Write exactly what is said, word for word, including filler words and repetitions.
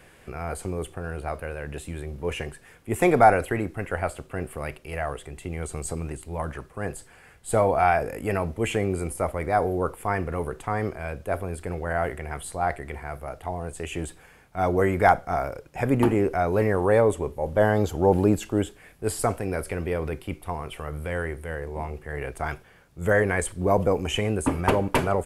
Uh, some of those printers out there that are just using bushings. If you think about it, a three D printer has to print for like eight hours continuous on some of these larger prints. So, uh, you know, bushings and stuff like that will work fine, but over time, uh, definitely is going to wear out. You're going to have slack, you're going to have uh, tolerance issues. Uh, where you got uh, heavy-duty uh, linear rails with ball bearings, rolled lead screws, this is something that's going to be able to keep tolerance for a very, very long period of time. Very nice, well-built machine. This is a metal, metal